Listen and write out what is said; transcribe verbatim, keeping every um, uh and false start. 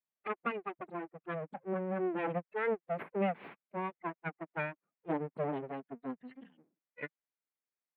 Apa yang dapat dilakukan untuk mengembalikan bisnis ke kakak kita yang telah dilakukan?